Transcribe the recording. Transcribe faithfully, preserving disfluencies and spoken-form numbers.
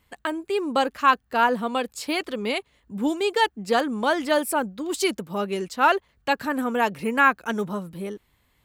अन्तिम बरखाक काल हमर क्षेत्रमे भूमिगत जल मलजलसँ दूषित भऽ गेल छल तखन हमरा घृणाक अनुभव भेल।